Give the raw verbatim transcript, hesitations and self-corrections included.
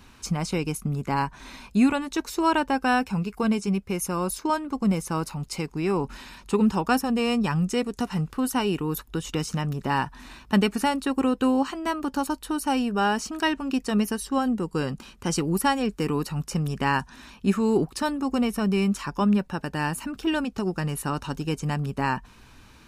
지나셔야겠습니다. 이후로는 쭉 수월하다가 경기권에 진입해서 수원 부근에서 정체고요. 조금 더 가서는 양재부터 반포 사이로 속도 줄여 지납니다. 반대 부산 쪽으로도 한남부터 서초 사이와 신갈분기점에서 수원 부근, 다시 오산 일대로 정체입니다. 이후 옥천 부근에서는 작업 여파받아 삼 킬로미터 구간에서 더디게 지납니다.